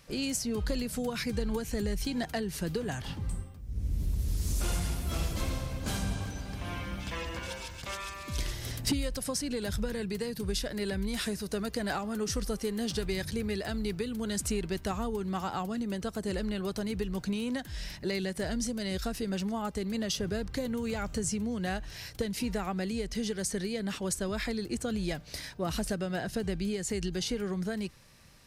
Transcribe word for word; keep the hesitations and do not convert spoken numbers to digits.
الرئيس يكلف واحد وثلاثين ألف دولار. في تفاصيل الأخبار البداية بشأن الأمن، حيث تمكن أعوان شرطة النجدة بإقليم الأمن بالمنستير بالتعاون مع أعوان منطقة الأمن الوطني بالمكنين ليلة أمس من إيقاف مجموعة من الشباب كانوا يعتزمون تنفيذ عملية هجرة سرية نحو السواحل الإيطالية. وحسب ما أفاد به سيد البشير الرمضاني